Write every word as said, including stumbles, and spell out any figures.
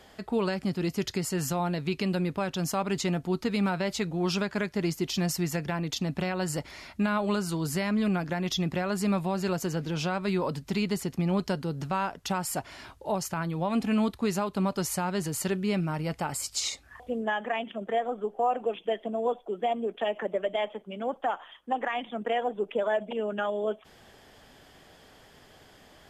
U letnje turističke sezone vikendom je pojačan saobraćaj na putevima, veće gužve karakteristične su i za granične prelaze. Na ulazu u zemlju na graničnim prelazima vozila se zadržavaju od trideset minuta do dva časa. O stanju u ovom trenutku iz Automoto Saveza Srbije Marija Tasić. Na graničnom prelazu Horgoš, gde se na ulasku u zemlju čeka devedeset minuta, na graničnom prelazu Kelebiju na ulasku